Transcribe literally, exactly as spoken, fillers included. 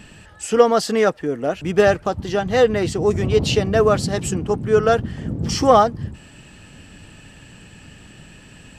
Sulamasını yapıyorlar. Biber, patlıcan her neyse o gün yetişen ne varsa hepsini topluyorlar. Şu an